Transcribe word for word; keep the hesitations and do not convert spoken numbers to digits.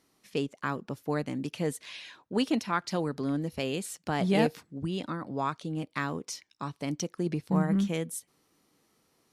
faith out before them, because we can talk till we're blue in the face, but yep. if we aren't walking it out authentically before mm-hmm. our kids,